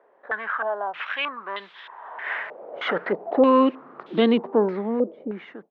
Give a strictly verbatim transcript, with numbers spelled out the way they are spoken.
אני יכולה להבחין בין שוטטות, בין התפזרות שהיא שוטטות.